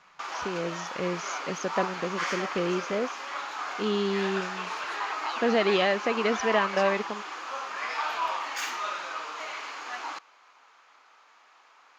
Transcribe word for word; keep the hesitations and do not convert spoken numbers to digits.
Sí, es, es, es totalmente cierto lo que dices. Y pues sería seguir esperando a ver cómo